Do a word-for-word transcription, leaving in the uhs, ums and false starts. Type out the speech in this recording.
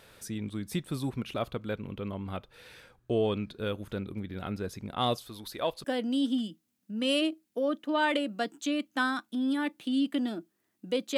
sie einen Suizidversuch mit Schlaftabletten unternommen hat und äh, ruft dann irgendwie den ansässigen Arzt, versucht sie aufzunehmen.